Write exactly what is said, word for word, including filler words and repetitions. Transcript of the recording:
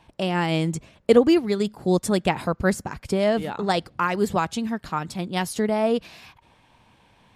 And it'll be really cool to like get her perspective. Yeah. Like I was watching her content yesterday